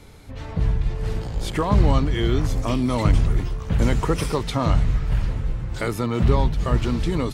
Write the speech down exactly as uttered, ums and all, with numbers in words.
Strong One is, unknowingly, in a critical time. As an adult Argentino